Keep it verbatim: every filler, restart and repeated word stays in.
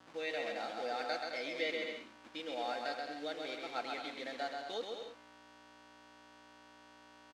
හොයනවා නම් ඔයාටත් ඇයි බැරි? ඉතින් ඔයාලටත් පුළුවන් මේක හරියට ඉගෙන ගත්තොත්